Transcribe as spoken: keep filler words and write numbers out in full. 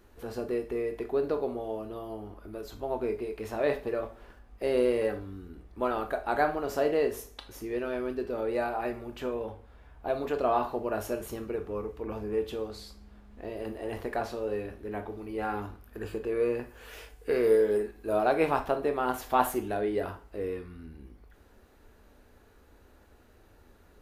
O sea, te, te, te cuento como, no, supongo que, que, que sabés, pero eh, bueno, acá, acá en Buenos Aires, si bien obviamente todavía hay mucho, hay mucho trabajo por hacer siempre por, por los derechos, eh, en, en este caso de, de la comunidad L G T B, eh, la verdad que es bastante más fácil la vida. Eh,